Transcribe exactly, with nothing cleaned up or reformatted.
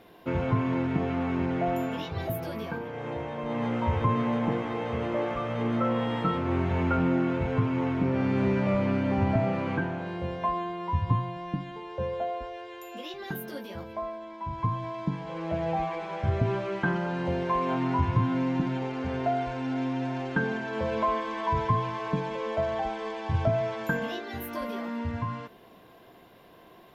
그린문 스튜디오. 그린문 스튜디오.